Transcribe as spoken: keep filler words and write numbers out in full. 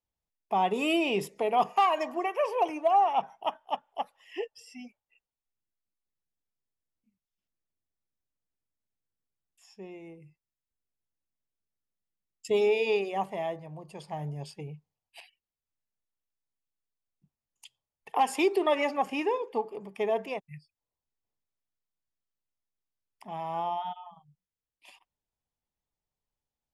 París, pero ¡ja! De pura casualidad. Sí, sí. Sí, hace años, muchos años, sí. Ah, sí, ¿tú no habías nacido? ¿Tú qué qué edad tienes? Ah,